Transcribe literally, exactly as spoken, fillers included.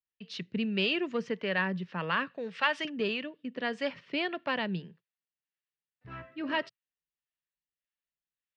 Primeiro você terá de falar com o fazendeiro e trazer feno para mim. E o ratinho